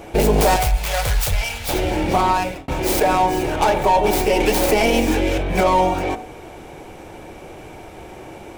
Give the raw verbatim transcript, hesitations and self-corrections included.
So that never changed myself, I've always stayed the same. No